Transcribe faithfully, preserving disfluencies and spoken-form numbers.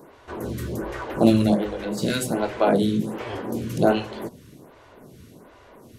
Anak-anak Indonesia sangat baik dan